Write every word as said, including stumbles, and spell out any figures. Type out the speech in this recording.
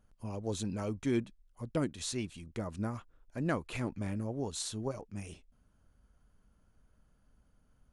I wasn't no good. I don't deceive you, governor, and no account man I was, so help me.